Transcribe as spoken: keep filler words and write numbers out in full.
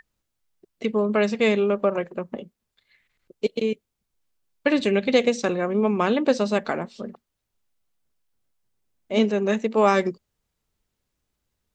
Tipo, me parece que es lo correcto ahí. Y- pero yo no quería que salga. Mi mamá le empezó a sacar afuera. ¿Entendés? Tipo, ah,